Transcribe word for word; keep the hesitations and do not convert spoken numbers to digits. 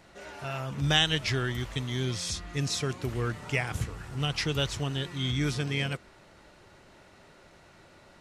uh, manager, you can use, insert the word gaffer. I'm not sure that's one that you use in the N F L.